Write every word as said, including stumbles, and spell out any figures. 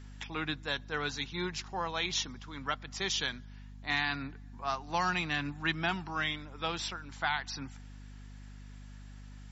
concluded that there was a huge correlation between repetition and uh, learning and remembering those certain facts and